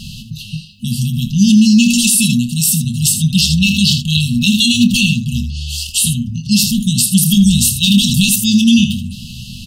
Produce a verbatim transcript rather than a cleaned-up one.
Ох, ребята, ну некрасиво, некрасиво, некрасиво. Потому что мне тоже полил. Я никогда не полил, блин. Что, успокойся, успокойся. Ребят, две с половиной минуты.